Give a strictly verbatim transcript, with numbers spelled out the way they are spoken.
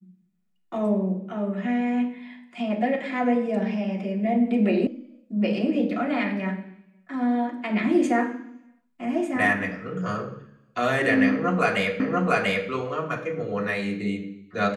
Ồ, ờ ha, hè tới hai bây giờ hè thì nên đi biển. Biển thì chỗ nào nhỉ? À, Đà Nẵng thì sao? Anh thấy sao? Đà Nẵng hả? Ơi, Đà Nẵng Ừ. rất là đẹp, rất là đẹp luôn á, mà cái mùa này thì đợt